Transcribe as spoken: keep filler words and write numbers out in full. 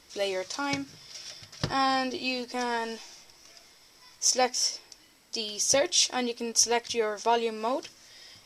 play your time, and you can select the search and you can select your volume mode.